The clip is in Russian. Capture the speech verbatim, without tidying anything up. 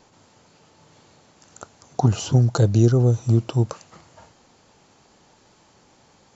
гульсум кабирова ютуб